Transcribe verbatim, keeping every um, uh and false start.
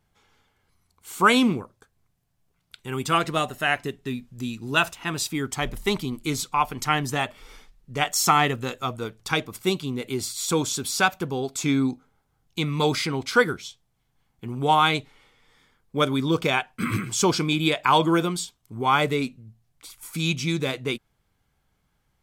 framework. And we talked about the fact that the, the left hemisphere type of thinking is oftentimes that that side of the of the type of thinking that is so susceptible to emotional triggers. And why, whether we look at social media algorithms, why they feed you that they